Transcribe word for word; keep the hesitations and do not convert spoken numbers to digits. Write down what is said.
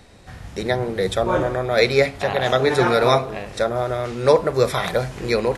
Tính năng để cho nó nó nó ấy đi ấy, chắc cái này bác biết dùng rồi đúng không? Cho nó, nó nốt nó vừa phải thôi, nhiều nốt